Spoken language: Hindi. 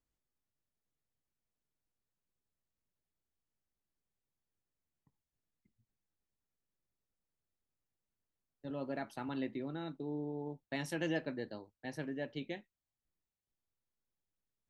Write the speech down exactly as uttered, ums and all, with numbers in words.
चलो अगर आप सामान लेती हो ना तो पैंसठ हजार कर देता हूँ, पैंसठ हजार ठीक है।